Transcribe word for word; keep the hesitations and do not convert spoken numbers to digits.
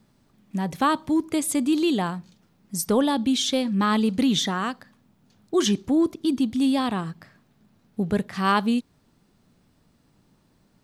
Na dva pute se delila, zdola biše mali brižak, uži put i diblji jarak. U brkavi